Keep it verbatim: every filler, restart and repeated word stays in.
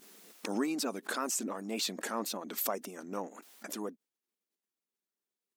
Marines are the constant our nation counts on to fight the unknown, and through a